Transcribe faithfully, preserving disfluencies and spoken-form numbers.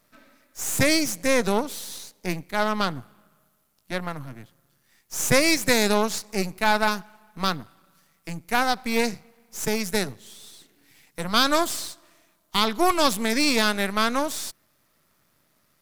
seis dedos en cada mano. ¿Qué, hermano Javier? Seis dedos en cada mano. En cada pie, seis dedos. Hermanos, algunos medían, hermanos,